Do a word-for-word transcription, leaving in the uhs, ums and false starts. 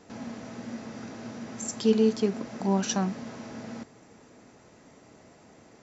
скелетик гоша